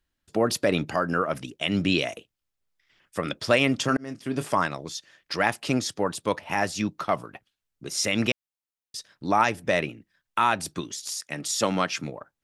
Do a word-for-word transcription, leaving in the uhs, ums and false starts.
sports betting partner of the N B A. From the play-in tournament through the finals, DraftKings Sportsbook has you covered with same-game, live betting, odds boosts, and so much more.